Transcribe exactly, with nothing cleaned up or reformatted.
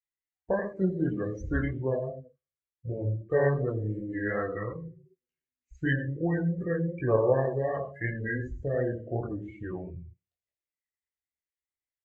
Parte de la selva montana indiana se encuentra enclavada en esta ecorregión.